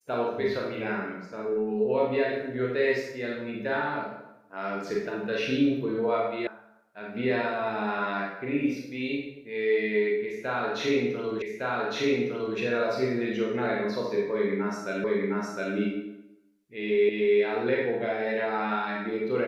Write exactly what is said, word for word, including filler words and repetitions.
Stavo spesso a Milano, stavo o a Via Fulvio Testi all'Unità al settantacinque o a Via, a via Crispi eh, che sta al centro, dove sta al centro dove c'era la sede del giornale, non so se poi è rimasta, poi è rimasta lì. E all'epoca era il direttore